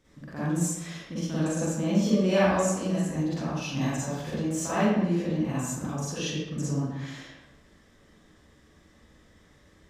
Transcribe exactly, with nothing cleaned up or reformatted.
Ganz. Nicht nur, dass das Männchen leer ausging, es endete auch schmerzhaft für den zweiten wie für den ersten ausgeschickten Sohn.